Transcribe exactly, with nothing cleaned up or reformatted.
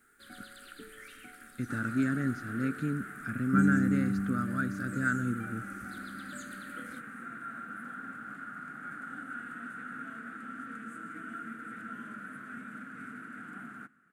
Eta argiaren zaleekin harremana ere estuagoa izatea nahi dugu.